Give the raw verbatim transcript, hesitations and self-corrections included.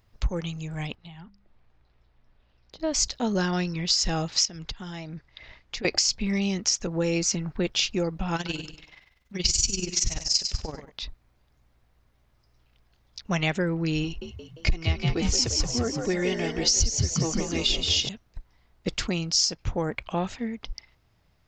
supporting you right now. Just allowing yourself some time to experience the ways in which your body receives that support. Whenever we connect with support, we're in a reciprocal relationship between support offered